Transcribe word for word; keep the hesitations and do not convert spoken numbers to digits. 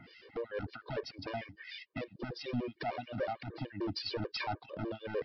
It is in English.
program for quite some time, and let's say we've got another opportunity to sort of tackle another